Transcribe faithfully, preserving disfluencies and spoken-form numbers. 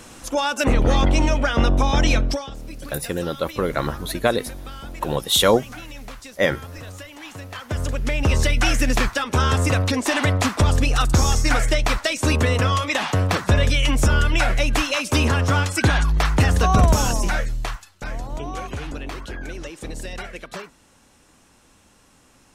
Canción en otros programas musicales, como The Show, M.